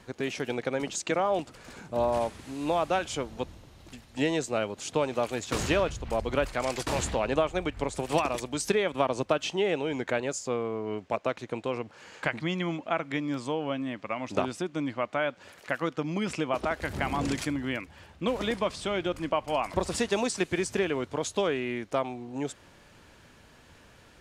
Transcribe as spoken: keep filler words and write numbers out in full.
Это еще один экономический раунд. Ну а дальше, вот я не знаю, вот что они должны сейчас сделать, чтобы обыграть команду просто. Они должны быть просто в два раза быстрее, в два раза точнее, ну и, наконец, по тактикам тоже... Как минимум организованнее, потому что да. действительно не хватает какой-то мысли в атаках команды Kinguin. Ну, либо все идет не по плану. Просто все эти мысли перестреливают просто, и там не успевают.